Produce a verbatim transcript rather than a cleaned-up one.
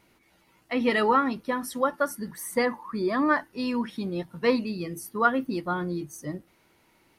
agraw-a yekka s waṭas deg usaki i yukin iqbayliyen s twaɣit yeḍran yid-sen